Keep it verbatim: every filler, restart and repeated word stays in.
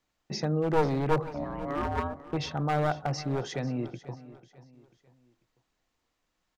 cianuro de hidrógeno es llamada ácido cianhídrico.